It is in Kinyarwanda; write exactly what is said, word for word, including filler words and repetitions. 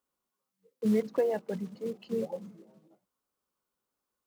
imitwe ya politiki